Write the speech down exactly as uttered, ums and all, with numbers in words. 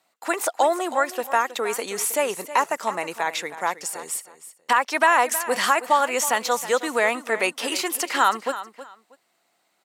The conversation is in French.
Quince only works with factories that use safe and ethical manufacturing practices. Pack your bags with high-quality essentials you'll be wearing for vacations to come with